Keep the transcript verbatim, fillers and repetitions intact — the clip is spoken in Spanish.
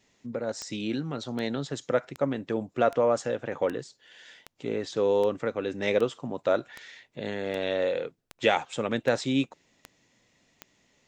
Brasil, más o menos, es prácticamente un plato a base de frijoles, que son frijoles negros como tal. Eh, ya, solamente así